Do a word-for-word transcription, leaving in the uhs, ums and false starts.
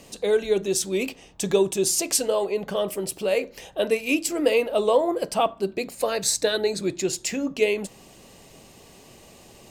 earlier this week to go to six and oh in conference play, and they each remain alone atop the Big Five standings with just two games